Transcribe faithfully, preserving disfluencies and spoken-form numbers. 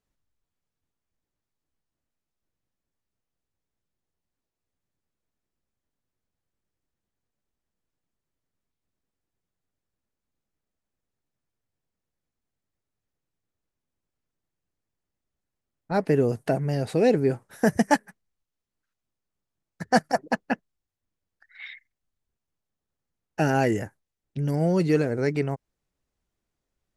Ah, pero estás medio soberbio. Ah, ya. No, yo la verdad que no.